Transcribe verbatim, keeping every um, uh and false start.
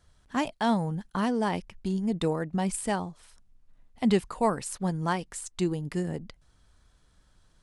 I own I like being adored myself, and of course one likes doing good.